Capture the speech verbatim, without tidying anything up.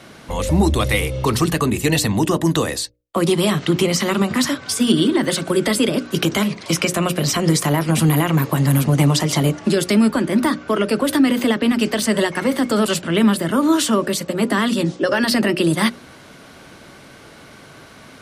Mútuate. Consulta condiciones en Mutua punto es. Oye, Bea, ¿tú tienes alarma en casa? Sí, la de Securitas Direct. ¿Y qué tal? Es que estamos pensando instalarnos una alarma cuando nos mudemos al chalet. Yo estoy muy contenta. Por lo que cuesta merece la pena quitarse de la cabeza todos los problemas de robos o que se te meta alguien. Lo ganas en tranquilidad.